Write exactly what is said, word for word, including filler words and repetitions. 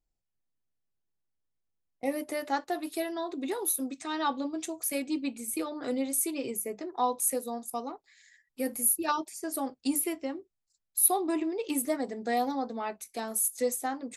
Evet, evet, hatta bir kere ne oldu biliyor musun? Bir tane ablamın çok sevdiği bir diziyi onun önerisiyle izledim. Altı sezon falan. Ya diziyi altı sezon izledim. Son bölümünü izlemedim. Dayanamadım artık, yani streslendim.